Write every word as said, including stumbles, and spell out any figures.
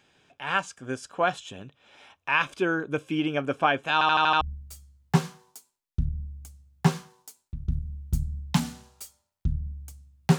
ask this question after the feeding of the five thousand.